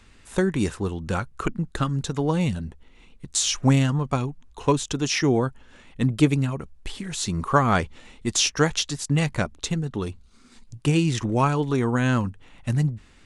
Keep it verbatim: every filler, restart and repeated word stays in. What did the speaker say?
thirtieth little duck couldn't come to the land. It swam about close to the shore, and giving out a piercing cry, it stretched its neck up timidly, gazed wildly around, and then